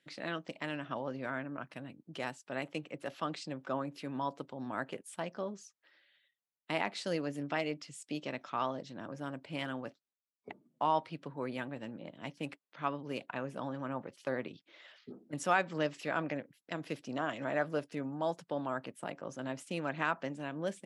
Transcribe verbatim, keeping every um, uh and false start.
I don't think, I don't know how old you are, and I'm not going to guess, but I think it's a function of going through multiple market cycles. I actually was invited to speak at a college, and I was on a panel with all people who are younger than me. I think probably I was the only one over thirty. And so I've lived through, I'm going to, I'm fifty-nine, right? I've lived through multiple market cycles, and I've seen what happens, and I'm listening